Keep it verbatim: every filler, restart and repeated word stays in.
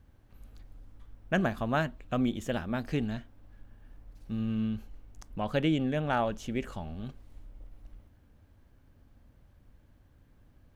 นั่นหมายความว่าเรามีอิสระมากขึ้นนะอืมหมอเคยได้ยินเรื่องราวชีวิตของ